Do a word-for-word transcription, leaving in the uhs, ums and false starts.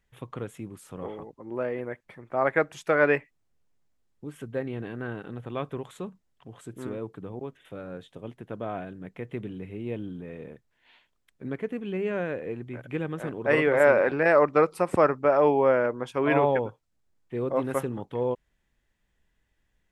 بفكر اسيبه الصراحة. أوه، الله يعينك. انت على كده بتشتغل ايه؟ بص صدقني، يعني انا انا طلعت رخصة رخصة مم. سواقة وكده هوت، فاشتغلت تبع المكاتب اللي هي ال- المكاتب اللي هي اللي بيجي لها مثلا اوردرات ايوه، آه، مثلا. اللي هي اوردرات سفر بقى ومشاوير وكده. اه، اه تودي ناس فاهمك. المطار،